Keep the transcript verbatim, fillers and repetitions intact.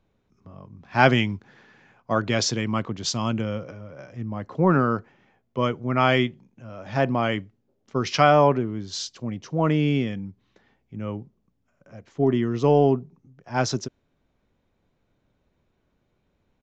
um, having our guest today, Michael Jasonda, uh, in my corner. But when I uh, had my first child, it was twenty twenty, and, you know, at forty years old, assets